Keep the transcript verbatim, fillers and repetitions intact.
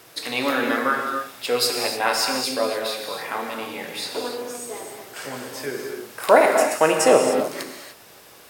Can anyone remember? Joseph had not seen his brothers for how many years? twenty-two. Correct, twenty-two.